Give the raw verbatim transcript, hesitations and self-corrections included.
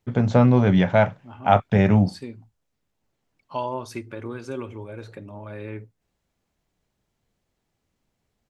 pensando de viajar Ajá. a Perú. Sí. Oh, sí, Perú es de los lugares que no he